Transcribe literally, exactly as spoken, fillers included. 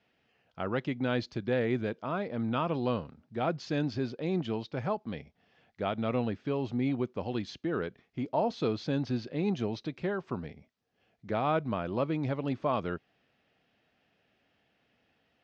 I recognize today that I am not alone. God sends His angels to help me. God not only fills me with the Holy Spirit, He also sends His angels to care for me. God, my loving Heavenly Father,